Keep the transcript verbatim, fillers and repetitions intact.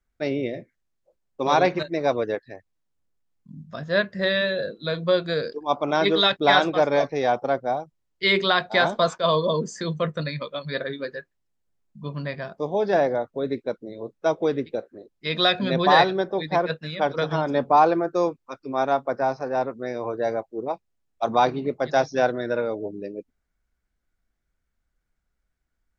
नहीं है। तो तुम्हारा उतना कितने का बजट है? बजट है लगभग तुम अपना एक जो लाख के प्लान आसपास कर रहे का। थे यात्रा का। एक लाख के हाँ, आसपास का होगा, उससे ऊपर तो नहीं होगा मेरा भी बजट घूमने का। तो हो जाएगा, कोई दिक्कत नहीं, उतना कोई दिक्कत नहीं। एक लाख में हो नेपाल जाएगा, में तो कोई खैर दिक्कत नहीं है, खर्च, पूरा घूम हाँ सकते हैं। नेपाल में तो तुम्हारा पचास हजार में हो जाएगा पूरा। और बाकी के ये तो पचास सही। हजार में इधर का घूम लेंगे।